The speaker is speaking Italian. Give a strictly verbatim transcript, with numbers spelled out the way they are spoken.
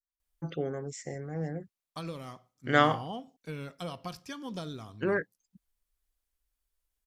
quarantuno mi sembra, vero? Allora, No? no. Eh, allora, partiamo No. dall'anno.